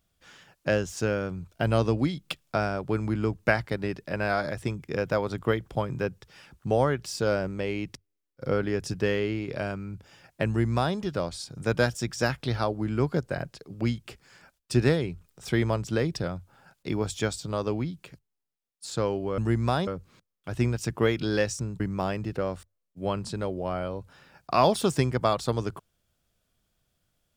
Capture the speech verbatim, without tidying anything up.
as um, another week uh, when we look back at it. And I, I think uh, that was a great point that Moritz uh, made earlier today, um, and reminded us that that's exactly how we look at that week today, three months later. It was just another week. So uh, reminder, I think that's a great lesson, reminded of once in a while. I also think about some of the